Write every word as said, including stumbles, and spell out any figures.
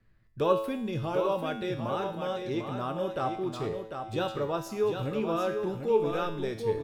Dolphin નિહાળવા માટે માર્ગમાં એક નાનો ટાપુ છે જ્યાં પ્રવાસીઓ ઘણીવાર ટૂંકો વિરામ લે છે.